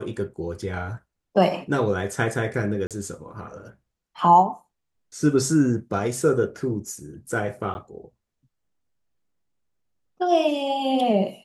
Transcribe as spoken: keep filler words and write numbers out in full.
一个国家。对，那我来猜猜看那个是什么好了。好，是不是白色的兔子在法国？对，